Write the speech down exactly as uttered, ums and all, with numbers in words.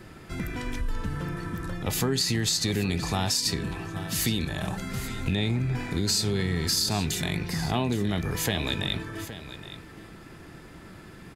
A first-year student in class two, female, name Usui something. I don't even remember her family name.